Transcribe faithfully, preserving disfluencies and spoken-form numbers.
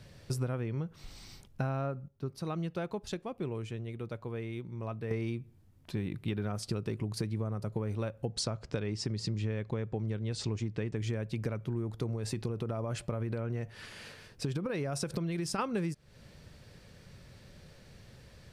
Zdravím. A docela mě to jako překvapilo, že někdo takovej mladý, jedenáctiletý kluk se dívá na takovejhle obsah, který si myslím, že jako je poměrně složitý, takže já ti gratuluju k tomu, jestli tohle to dáváš pravidelně. Jsi dobrý, já se v tom někdy sám nevyznám.